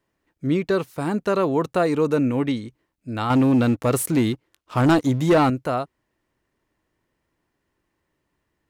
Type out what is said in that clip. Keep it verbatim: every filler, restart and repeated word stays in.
metre fan ಥರ ಓಡ್ತಾ ಇರೋದನ್ ನೋಡಿ ನಾನು ನನ್ ಪರ್ಸ್ಲಿ ಹಣ ಇದ್ಯಾ ಅಂತ